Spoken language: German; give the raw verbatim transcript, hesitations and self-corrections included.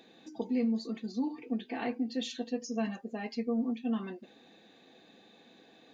Das Problem muss untersucht und geeignete Schritte zu seiner Beseitigung unternommen werden.